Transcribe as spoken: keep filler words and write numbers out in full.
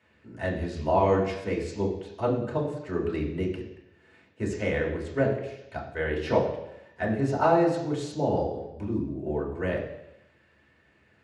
and his large face looked uncomfortably naked. His hair was reddish, cut very short, and his eyes were small, blue or gray.